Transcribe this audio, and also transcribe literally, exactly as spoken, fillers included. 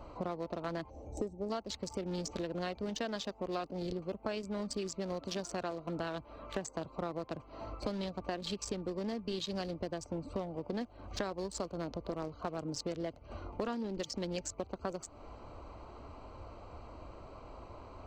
құрап отырғаны. Сөз болады. Ішкі істер министрлігінің айтуынша, нашақорлардың елу бір пайызын он сегіз бен отыз жас аралығындағы жастар құрап отыр. Сонымен қатар жексенбі күні Бейжің Олимпиадасының соңғы күні жабылу салтанаты туралы хабарымыз беріледі. Уран өндірісі мен экспорты Қазақстан